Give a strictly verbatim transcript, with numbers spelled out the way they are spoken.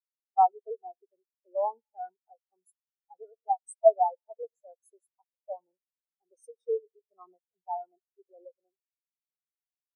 valuable measurement for long-term outcomes as it reflects how well public services are performing and the socio-economic environment people are living in.